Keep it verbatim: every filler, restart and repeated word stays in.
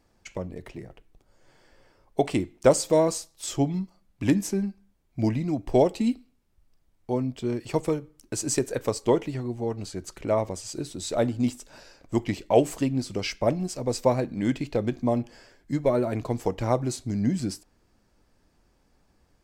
Spannend erklärt. Okay, das war's zum Blinzeln Molino Porti. Und äh, ich hoffe, es ist jetzt etwas deutlicher geworden. Es ist jetzt klar, was es ist. Es ist eigentlich nichts wirklich Aufregendes oder Spannendes, aber es war halt nötig, damit man überall ein komfortables Menüsystem